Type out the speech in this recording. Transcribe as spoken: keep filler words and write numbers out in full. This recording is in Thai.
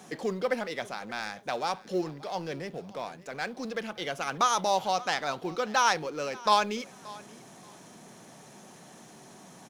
คุณก็ไปทำเอกสารมาแต่ว่าคุณก็เอาเงินให้ผมก่อนจากนั้นคุณจะไปทำเอกสารบ้าบอคอแตกอะไรของคุณก็ได้หมดเลยตอนนี้